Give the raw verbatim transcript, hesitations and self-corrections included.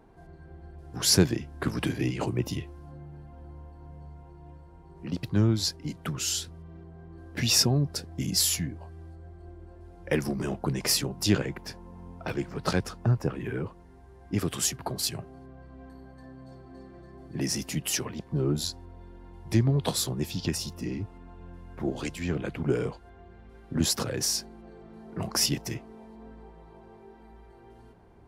Vous savez que vous devez y remédier. L'hypnose est douce, puissante et sûre. Elle vous met en connexion directe avec votre être intérieur et votre subconscient. Les études sur l'hypnose démontrent son efficacité pour réduire la douleur, le stress, l'anxiété.